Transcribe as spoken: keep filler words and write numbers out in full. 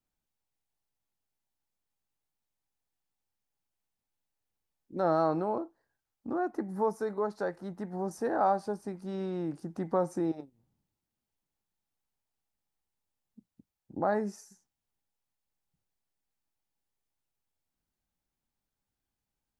Não, não, não é tipo você gostar que tipo você acha assim que, que tipo assim, mas